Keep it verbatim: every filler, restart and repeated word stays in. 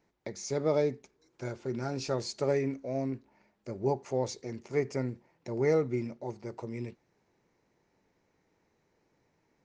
exacerbate the financial strain on the workforce and threaten the well being of the community.